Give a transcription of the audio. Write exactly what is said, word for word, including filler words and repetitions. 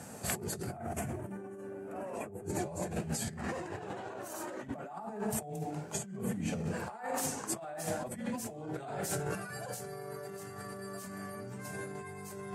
Die Ballade vom Silberfischer. Eins, zwei, auf jeden Fall drei.